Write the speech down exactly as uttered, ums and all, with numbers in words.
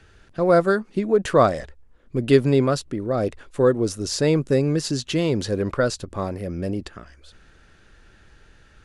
However, he would try it. McGivney must be right, for it was the same thing Missus James had impressed upon him many times.